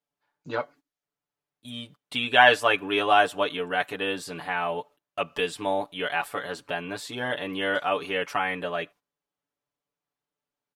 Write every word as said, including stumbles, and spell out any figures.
Yep. You, do you guys like realize what your record is and how abysmal your effort has been this year? And you're out here trying to like